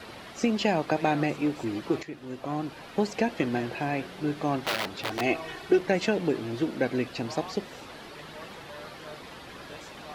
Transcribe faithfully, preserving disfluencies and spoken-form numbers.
Xin chào các ba mẹ yêu quý của chuyện nuôi con, podcast về mang thai, nuôi con và làm cha mẹ, được tài trợ bởi ứng dụng đặt lịch chăm sóc sức